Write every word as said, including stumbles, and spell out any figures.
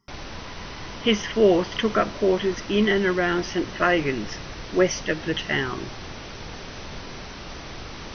His force took up quarters in and around St Fagans, west of the town.